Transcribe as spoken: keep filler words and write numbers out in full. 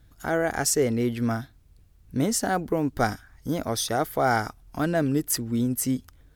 ara asɛ n'adwuma. Mensa Brompa nye ɔsoafo a ɔnam ne tiwii nti